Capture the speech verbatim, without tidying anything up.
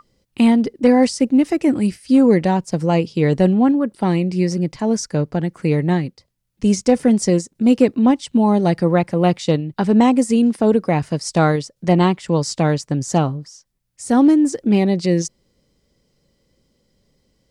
And there are significantly fewer dots of light here than one would find using a telescope on a clear night. These differences make it much more like a recollection of a magazine photograph of stars than actual stars themselves. Selmans manages